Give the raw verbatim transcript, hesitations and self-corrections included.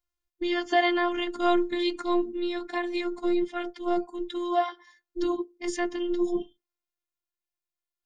Bihotzaren aurreko aurpegiko miokardioko infartu akutua du esaten dugu.